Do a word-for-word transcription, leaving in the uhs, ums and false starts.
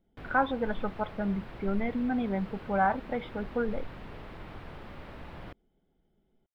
A causa della sua forte ambizione rimaneva impopolare tra i suoi colleghi.